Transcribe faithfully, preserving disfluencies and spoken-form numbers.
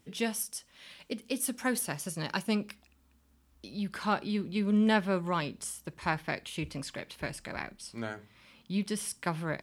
just, it, it's a process, isn't it? I think you can't, you, you never write the perfect shooting script first go out. No. You discover it